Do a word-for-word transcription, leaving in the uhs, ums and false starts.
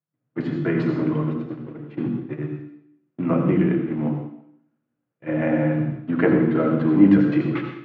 which is based on what you did, not needed anymore. And you can return to Nita's team.